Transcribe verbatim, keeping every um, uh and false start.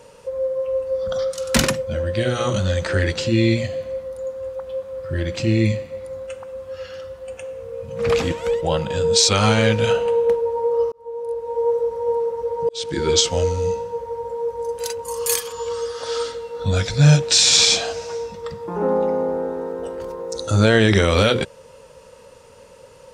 There we go, and then create a key. Create a key. Keep one inside. Let's be this one. Like that. There you go. That